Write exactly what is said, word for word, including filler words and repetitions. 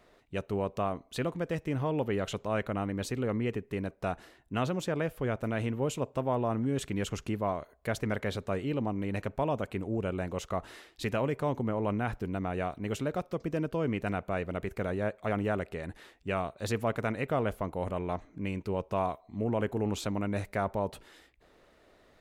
Ja tuota, silloin kun me tehtiin Halloween-jaksot aikana, niin me silloin jo mietittiin, että nämä on semmoisia leffoja, että näihin voisi olla tavallaan myöskin joskus kiva kästimerkeissä tai ilman, niin ehkä palatakin uudelleen, koska sitä oli kauan, kun me ollaan nähty nämä, ja niin kun silleen katsoa, miten ne toimii tänä päivänä pitkän ajan jälkeen. Ja esim. Vaikka tämän ekan leffan kohdalla, niin tuota, mulla oli kulunut semmoinen ehkä about